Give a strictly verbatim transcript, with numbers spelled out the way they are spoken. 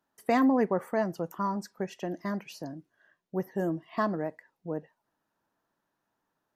The family were friends with Hans Christian Andersen, with whom Hammerich would